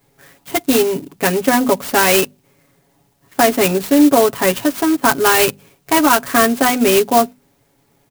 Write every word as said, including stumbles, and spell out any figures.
出現緊張局勢。費城宣布提出新法例，計劃限制美國